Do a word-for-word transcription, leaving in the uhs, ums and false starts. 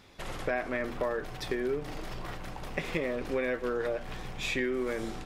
Batman Part two, and whenever uh, Shu and